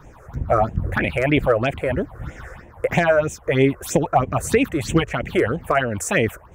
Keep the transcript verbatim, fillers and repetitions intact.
uh, kind of handy for a left-hander. It has a, a safety switch up here, fire and safe,